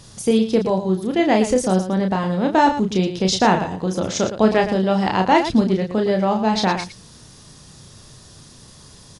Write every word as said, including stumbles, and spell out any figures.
سه ای که با حضور رئیس سازمان برنامه و بودجه کشور برگزار شد. قدرت الله ابک مدیر کل راه و شهر